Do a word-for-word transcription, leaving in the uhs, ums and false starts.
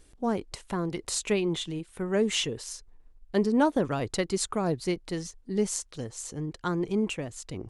White found it strangely ferocious, and another writer describes it as listless and uninteresting.